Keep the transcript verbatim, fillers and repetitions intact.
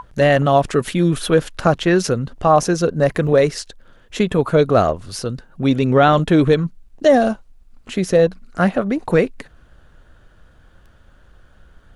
Then, after a few swift touches and passes at neck and waist, she took her gloves, and, wheeling round to him, "There," she said, "I have been quick."